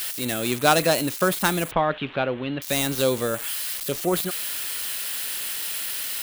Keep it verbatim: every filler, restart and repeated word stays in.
You know, you've got to get in the first time in a park, you've got to win the fans over. So fortunately,